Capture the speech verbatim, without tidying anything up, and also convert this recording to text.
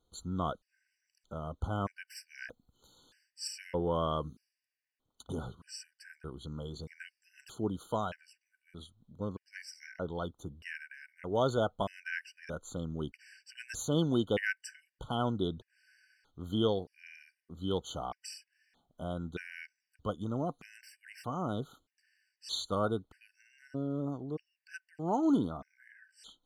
It's not uh, pounded flat. So, um, yeah, it was amazing. forty-five was one of the places I'd like to get it at. I was at Bond actually that same week. So in the same week, I got two pounded veal veal chops, and uh, but you know what? forty-five started uh, a little pepperoni on there.